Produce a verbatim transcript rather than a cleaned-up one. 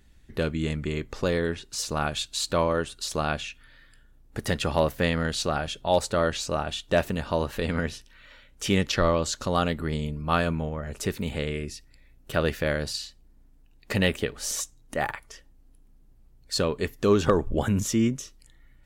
W N B A players slash stars slash potential Hall of Famers slash All-Stars slash definite Hall of Famers. Tina Charles, Kalana Green, Maya Moore, Tiffany Hayes, Kelly Ferris. Connecticut was stacked. So if those are one seeds,